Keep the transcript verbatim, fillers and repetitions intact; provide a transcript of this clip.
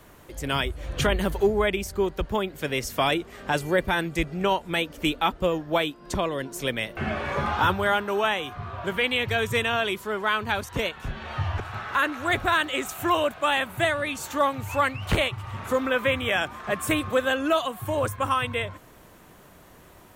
Tonight, Trent have already scored the point for this fight as Ripan did not make the upper weight tolerance limit. And we're underway. Lavinia goes in early for a roundhouse kick. And Ripan is floored by a very strong front kick from Lavinia. A teep with a lot of force behind it.